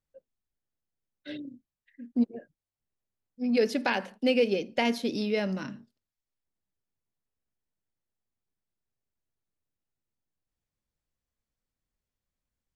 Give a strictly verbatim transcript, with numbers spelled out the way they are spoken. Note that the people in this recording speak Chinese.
你你有去把那个也带去医院吗？